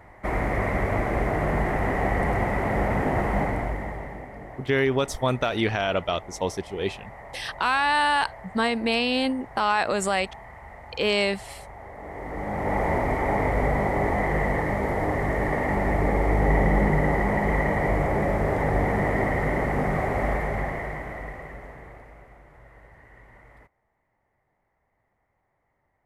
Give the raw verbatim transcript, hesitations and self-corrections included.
Jerry, what's one thought you had about this whole situation? Uh, my main thought was like, if